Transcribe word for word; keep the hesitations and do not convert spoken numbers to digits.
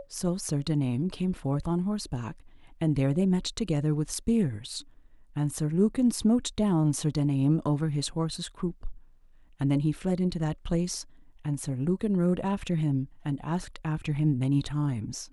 So Sir Daname came forth on horseback, and there they met together with spears. And Sir Lucan smote down Sir Daname over his horse's croup. And then he fled into that place, and Sir Lucan rode after him, and asked after him many times.